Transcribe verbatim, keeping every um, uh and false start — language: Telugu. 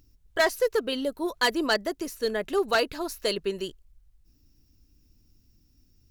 ప్రస్తుత బిల్లుకు అది మద్దతిస్తున్నట్లు వైట్ హౌస్ తెలిపింది.